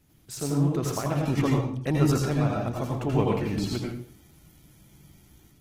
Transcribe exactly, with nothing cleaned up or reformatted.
Ist dann nur, dass Weihnachten schon Ende September, Anfang Oktober beginnt mit